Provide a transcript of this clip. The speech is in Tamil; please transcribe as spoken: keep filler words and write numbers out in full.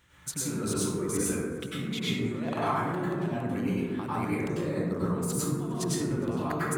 சில சூழ்நிலைகள் அழகான கண்மணி அந்த இடத்துல ரொம்ப சும்மா வச்சிருந்ததை பார்க்க